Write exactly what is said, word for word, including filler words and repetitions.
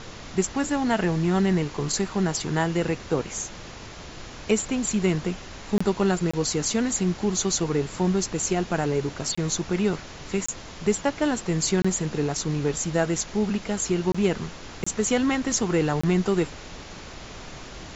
después de una reunión en el Consejo Nacional de Rectores. Este incidente, junto con las negociaciones en curso sobre el Fondo Especial para la Educación Superior, F E S, destaca las tensiones entre las universidades públicas y el gobierno, especialmente sobre el aumento de